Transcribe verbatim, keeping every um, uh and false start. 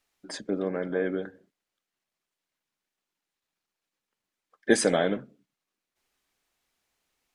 Zielperson ein Label? Ist in einem.